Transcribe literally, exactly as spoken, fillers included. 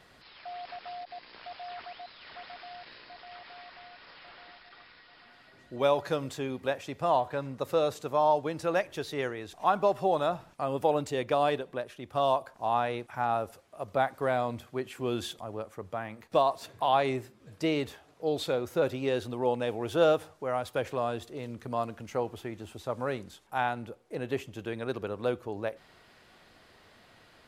Welcome to Bletchley Park and the first of our winter lecture series. I'm Bob Horner. I'm a volunteer guide at Bletchley Park. I have a background which was, I work for a bank, but I did also thirty years in the Royal Naval Reserve, where I specialised in command and control procedures for submarines. And in addition to doing a little bit of local lecture,